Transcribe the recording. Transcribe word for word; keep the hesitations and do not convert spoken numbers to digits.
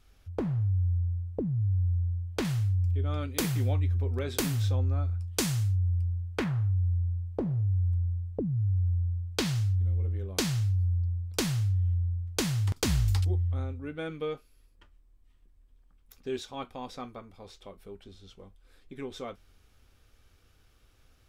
You know, and if you want, you can put resonance on that. You know, whatever you like. Whoop, and remember, there's high pass and band pass type filters as well. You can also add